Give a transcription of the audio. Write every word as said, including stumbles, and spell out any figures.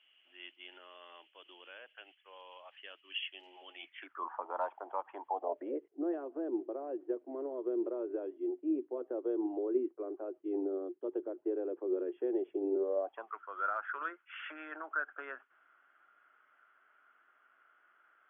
din pădure pentru a fi aduși în municipiul Făgăraș, pentru a fi împodobiți. Noi avem brazi, acum nu avem brazi argintii, poate avem molizi plantați în toate cartierele făgărășene și în centrul Făgărașului și nu cred că este